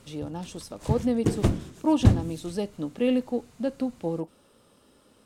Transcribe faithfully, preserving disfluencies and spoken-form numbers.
Živo našu svakodnevicu pruža nam izuzetnu priliku da tu poruku